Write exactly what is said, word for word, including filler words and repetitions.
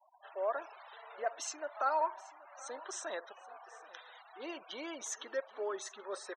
fora e a piscina tá, ó, cem por cento. E diz que depois que você